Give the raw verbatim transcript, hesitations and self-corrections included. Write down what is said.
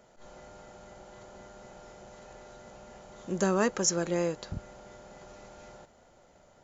давай позволяют